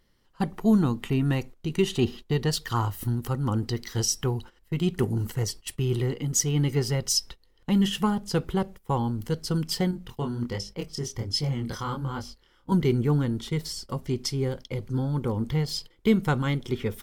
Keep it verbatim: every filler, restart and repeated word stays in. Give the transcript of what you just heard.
hat Bruno Klimek die Geschichte des Grafen von Monte Cristo für die Domfestspiele in Szene gesetzt. Eine schwarze Plattform wird zum Zentrum des existenziellen Dramas um den jungen Schiffsoffizier Edmond Dantes, dem vermeintliche